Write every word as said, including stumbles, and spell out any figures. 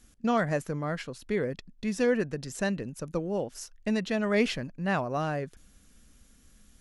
Nor has the martial spirit deserted the descendants of the wolves in the generation now alive.